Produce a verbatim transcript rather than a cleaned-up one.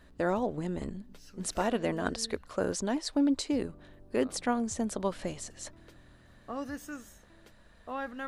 They're all women. In spite of their nondescript clothes, nice women too. Good, strong, sensible faces. Oh, this is... Oh, I've never...